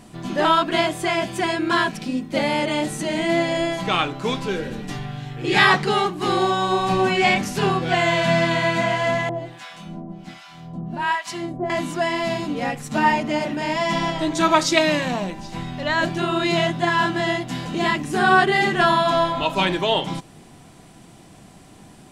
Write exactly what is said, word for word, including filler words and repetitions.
Dobre serce matki Teresy z Kalkuty, Jakub wujek super. Walczy ze złem jak Spiderman, tęczowa sieć ratuje damy jak Zory Rom. Ma fajny wąs.